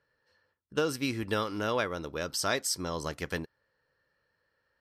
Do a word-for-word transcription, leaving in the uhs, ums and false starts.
For those of you who don't know, I run the website Smells Like If and